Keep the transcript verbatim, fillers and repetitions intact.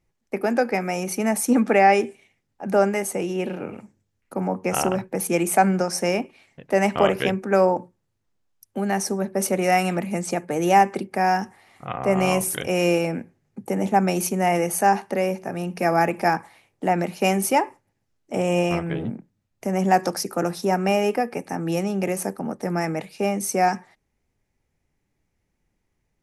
Te cuento que en medicina siempre hay donde seguir como que Ah, subespecializándose. Tenés, por ah, ok. ejemplo, una subespecialidad en emergencia pediátrica, Ah, tenés, ok. eh, tenés la medicina de desastres también que abarca la emergencia, Ok. em, tenés la toxicología médica que también ingresa como tema de emergencia.